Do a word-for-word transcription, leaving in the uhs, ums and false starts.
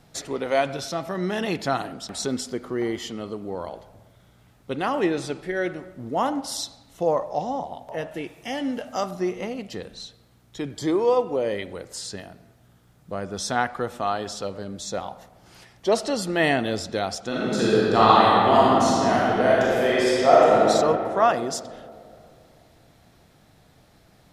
would have had to suffer many times since the creation of the world. But now he has appeared once for all at the end of the ages to do away with sin by the sacrifice of himself. Just as man is destined to die once and after that to face judgment, so Christ